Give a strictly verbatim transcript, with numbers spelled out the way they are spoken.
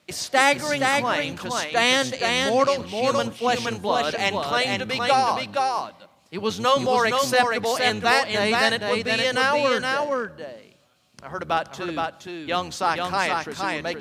A staggering, staggering claim, claim to stand, to stand in mortal, mortal human flesh and blood and, and claim, and to, be claim God. to be God. It was no, it more, was no acceptable more acceptable in that day in that than it would be in our, in our day. I heard about two, heard about two young psychiatrists, young psychiatrists who were making